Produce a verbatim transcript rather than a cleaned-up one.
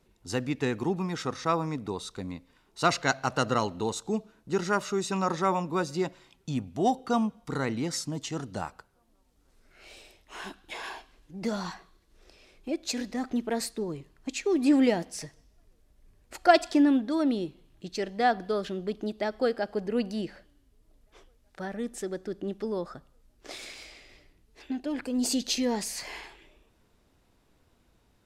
забитая грубыми шершавыми досками. Сашка отодрал доску, державшуюся на ржавом гвозде, и боком пролез на чердак. Да, этот чердак непростой. А чего удивляться? В Катькином доме и чердак должен быть не такой, как у других. Порыться бы тут неплохо. Но только не сейчас.